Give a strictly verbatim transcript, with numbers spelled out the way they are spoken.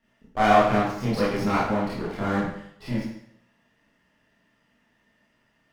by all accounts, it seems like it's not going to return to